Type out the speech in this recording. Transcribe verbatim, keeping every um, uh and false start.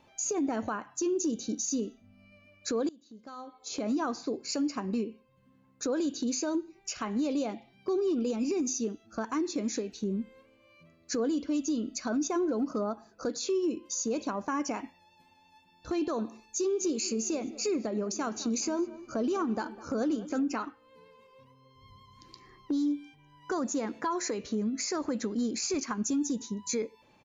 现代化经济体系，着力提高全要素生产率，着力提升产业链、供应链韧性和安全水平，着力推进城乡融合和区域协调发展，推动经济实现质的有效提升和量的合理增长。一、构建高水平社会主义市场经济体制，